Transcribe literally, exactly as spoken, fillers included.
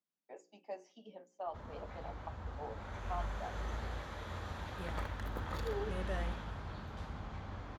because he himself may have been uncomfortable with the concept. Yeah, maybe.